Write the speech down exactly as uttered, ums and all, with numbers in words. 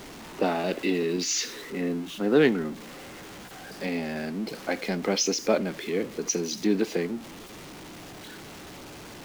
that is in my living room. And I can press this button up here that says do the thing.